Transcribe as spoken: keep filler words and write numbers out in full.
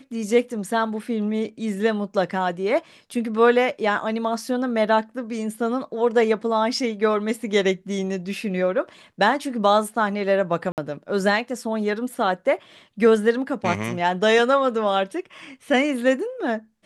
diyecektim sen bu filmi izle mutlaka diye. Çünkü böyle yani animasyona meraklı bir insanın orada yapılan şeyi görmesi gerektiğini düşünüyorum. Ben çünkü bazı sahnelere bakamadım. Özellikle son yarım saatte gözlerimi Hı kapattım hı. yani dayanamadım artık. Sen izledin mi?